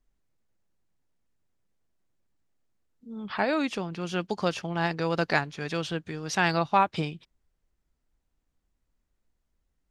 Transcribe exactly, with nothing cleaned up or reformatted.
嗯，还有一种就是不可重来给我的感觉，就是比如像一个花瓶。